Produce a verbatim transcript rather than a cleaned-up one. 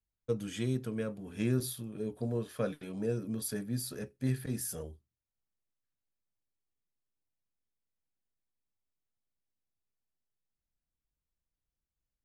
do jeito, eu me aborreço. Eu, como eu falei, o meu, meu serviço é perfeição.